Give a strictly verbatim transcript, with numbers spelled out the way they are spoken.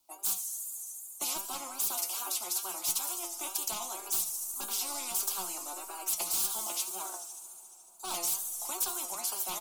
They have buttery soft cashmere sweaters starting at fifty dollars, luxurious Italian leather bags, and so much more. Plus, Quince only works with